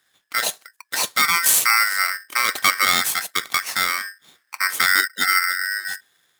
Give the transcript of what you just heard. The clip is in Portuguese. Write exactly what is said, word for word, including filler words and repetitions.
esperançosa, outra abraço, expectativa,